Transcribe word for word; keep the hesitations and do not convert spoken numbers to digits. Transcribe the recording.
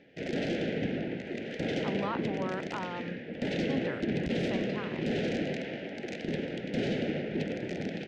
a lot more um, tender at the same time.